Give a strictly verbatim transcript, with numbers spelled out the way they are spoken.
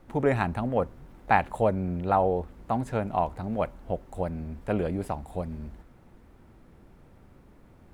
ผู้บริหารทั้งหมดแปดคนเราต้องเชิญออกทั้งหมดหกคนจะเหลืออยู่สองคน